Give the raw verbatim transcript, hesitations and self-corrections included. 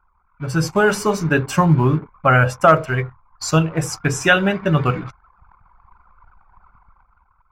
Los esfuerzos de Trumbull para Star Trek son especialmente notorios.